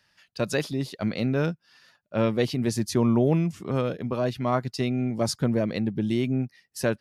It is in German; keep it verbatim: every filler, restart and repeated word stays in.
tatsächlich am Ende, äh, welche Investitionen lohnen äh, im Bereich Marketing, was können wir am Ende belegen, ist halt